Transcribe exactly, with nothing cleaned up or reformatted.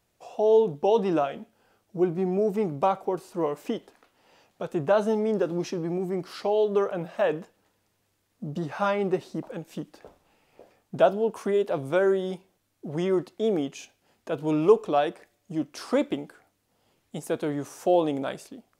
whole body line will be moving backwards through our feet. But it doesn't mean that we should be moving shoulder and head behind the hip and feet. That will create a very weird image that will look like you're tripping instead of you falling nicely.